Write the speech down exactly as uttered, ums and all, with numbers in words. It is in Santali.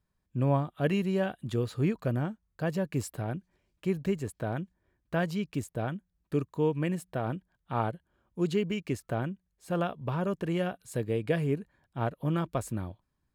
ᱱᱚᱣᱟ ᱟᱹᱨᱤ ᱨᱮᱭᱟᱜ ᱡᱚᱥ ᱦᱩᱭᱩᱜ ᱠᱟᱱᱟ ᱠᱟᱡᱟᱠᱷᱥᱛᱟᱱ, ᱠᱤᱨᱜᱷᱤᱡᱥᱛᱟᱱ, ᱛᱟᱡᱤᱠᱤᱥᱛᱟᱱ, ᱛᱩᱨᱠᱚᱢᱮᱱᱤᱥᱛᱟᱱ ᱟᱨ ᱩᱡᱵᱮᱠᱤᱥᱛᱟᱱ ᱥᱟᱞᱟᱜ ᱵᱷᱟᱨᱚᱛ ᱨᱮᱭᱟᱜ ᱥᱟᱹᱜᱟᱹᱭ ᱜᱟᱹᱦᱤᱨ ᱟᱨ ᱚᱱᱟ ᱯᱟᱥᱱᱟᱣ ᱾